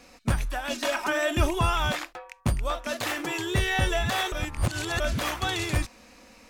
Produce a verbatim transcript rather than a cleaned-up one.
محتاج حيل هواي وقدم الليل أنا